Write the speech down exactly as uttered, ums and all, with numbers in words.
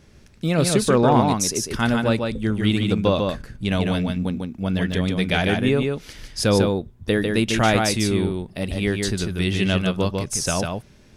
You know, you know super, super long. long. It's, it's, it's kind, kind of like, like you're, you're reading, reading the book, book. You know, you know when, when when when when they're, when they're doing, doing the guided, guided view. view. So, so they they try to adhere to the vision of the book itself.